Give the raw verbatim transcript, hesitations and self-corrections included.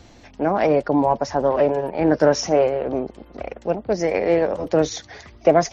¿no? Eh, como ha pasado en, en otros, eh, bueno, pues eh, otros temas